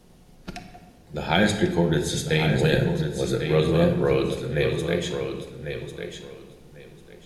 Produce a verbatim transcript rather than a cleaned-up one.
The highest recorded sustained wind was at Roosevelt Roads Naval Station.